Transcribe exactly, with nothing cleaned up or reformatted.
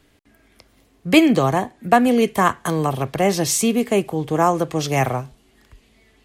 Ben d'hora va militar en la represa cívica i cultural de postguerra.